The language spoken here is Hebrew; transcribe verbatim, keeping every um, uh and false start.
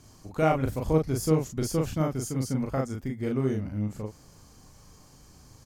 מורכב לפחות לסוף, בסוף שנת עשרים עשרים ואחת זה תיק גלוי, הם מפרסמים.